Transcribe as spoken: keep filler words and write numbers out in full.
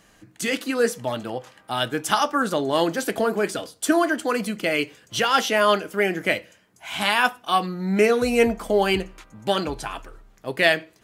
Ridiculous bundle. Uh, the toppers alone, just the coin quick sells, two hundred twenty-two K. Josh Allen, three hundred K. Half a million coin bundle topper. Okay.